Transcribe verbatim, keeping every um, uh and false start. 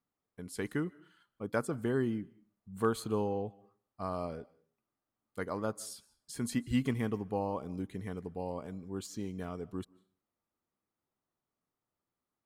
and Seku. Like that's a very versatile, uh, like oh, that's since he, he can handle the ball and Luke can handle the ball, and we're seeing now that Bruce